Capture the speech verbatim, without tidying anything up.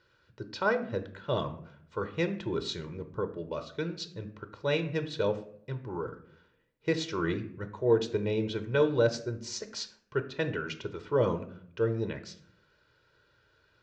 The time had come for him to assume the purple buskins and proclaim himself emperor. History records the names of no less than six pretenders to the throne during the next